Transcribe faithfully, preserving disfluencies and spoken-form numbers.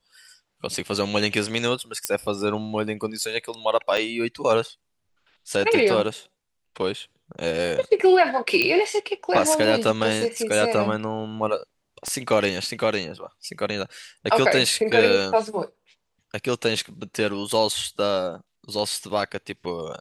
Consigo fazer um molho em quinze minutos, mas se quiser fazer um molho em condições, aquilo demora para aí oito horas. Sete oito Sério? horas. Pois. É. Mas aquilo leva o quê? Eu nem sei o que é que Pá, leva se ao calhar molho, para também, ser se calhar sincera. também não demora. Cinco horinhas, cinco horinhas, vá. cinco horinhas. Ok, Aquilo tens que. cinco horinhas faz o molho. Aquilo tens que meter os ossos da. Os ossos de vaca, tipo,